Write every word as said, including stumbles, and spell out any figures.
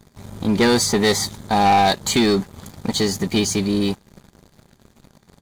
and goes to this uh, tube, which is the P C B